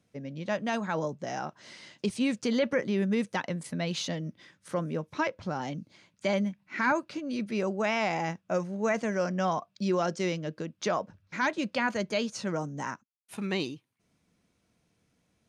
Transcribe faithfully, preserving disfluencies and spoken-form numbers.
and you don't know how old they are. If you've deliberately removed that information from your pipeline, then how can you be aware of whether or not you are doing a good job? How do you gather data on that? For me,